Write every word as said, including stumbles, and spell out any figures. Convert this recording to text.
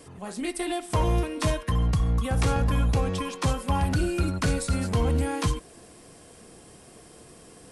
Возьми телефон, детка, если ты хочешь позвонить мне сегодня.